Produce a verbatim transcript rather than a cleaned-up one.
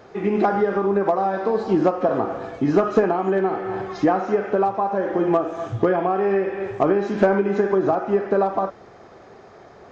दिन का भी अगर उन्हें बड़ा है तो उसकी इज्जत करना, इज्जत से नाम लेना। सियासी इख्तिलाफात है, कोई कोई हमारे अवैसी फैमिली से कोई जाती इख्तिलाफात